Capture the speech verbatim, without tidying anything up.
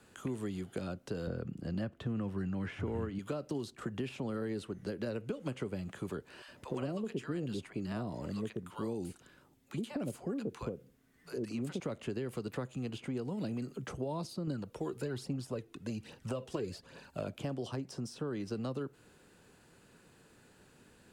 Vancouver, you've got uh, Neptune over in North Shore. Mm-hmm. You've got those traditional areas with, that, that have built Metro Vancouver. But when I look at your industry now and look at growth, we can't afford to put the infrastructure there for the trucking industry alone. I mean, Tsawwassen and the port there seems like the the place. Uh, Campbell Heights in Surrey is another